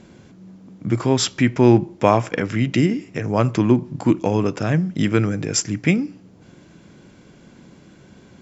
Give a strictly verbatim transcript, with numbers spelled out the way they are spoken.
Because people bath every day and want to look good all the time, even when they're sleeping?